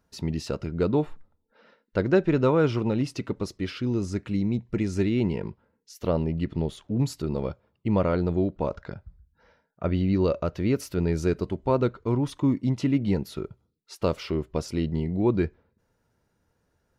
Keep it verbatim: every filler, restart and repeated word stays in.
восьмидесятых годов, тогда передовая журналистика поспешила заклеймить презрением странный гипноз умственного и морального упадка. Объявила ответственной за этот упадок русскую интеллигенцию, ставшую в последние годы